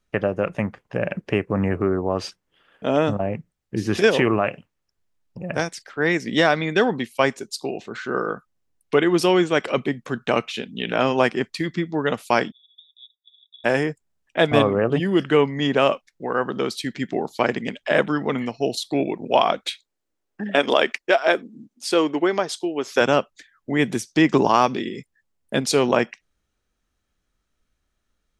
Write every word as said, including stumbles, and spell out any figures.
kid, I don't think that people knew who he was. Uh, Like, he's just too Still, light. Yeah. that's crazy. Yeah, I mean, there would be fights at school for sure, but it was always like a big production, you know? Like if two people were gonna fight, eh? And Oh, then really? you would go meet up wherever those two people were fighting, and everyone in the whole school would watch. And like, yeah, I- so the way my school was set up, we had this big lobby. And so like